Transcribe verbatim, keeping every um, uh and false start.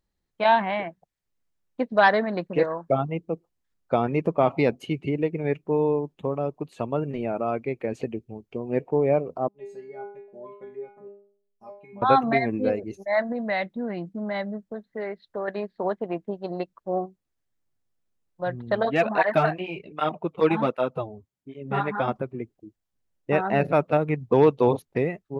क्या है? किस बारे में लिख रहे यार हो? कहानी तो कहानी तो काफी अच्छी थी, लेकिन मेरे को थोड़ा कुछ समझ नहीं आ रहा आगे कैसे लिखूं। तो मेरे को यार, आपने सही है, आपने कॉल कर लिया तो आपकी हाँ, मदद भी मैं मिल भी जाएगी। मैं भी बैठी हुई थी, मैं भी कुछ स्टोरी सोच रही थी कि लिखूं। बट चलो हम्म, यार अ, तुम्हारे साथ। कहानी मैं आपको थोड़ी हाँ बताता हूँ कि हाँ मैंने हाँ कहाँ तक लिखी। यार हाँ। ऐसा था कि दो दोस्त थे, वो